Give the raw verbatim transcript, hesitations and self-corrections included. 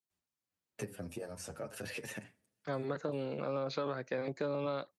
تفهم فيها نفسك اكتر كده. عامة أنا شبهك يعني، يمكن أنا